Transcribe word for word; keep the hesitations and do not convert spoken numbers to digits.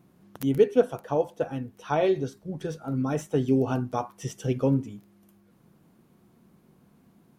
Die Witwe verkaufte einen Teil des Gutes an Meister Johann Baptist Rigondi.